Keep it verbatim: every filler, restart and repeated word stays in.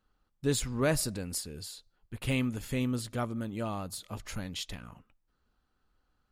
This residences became the famous government yards of Trenchtown.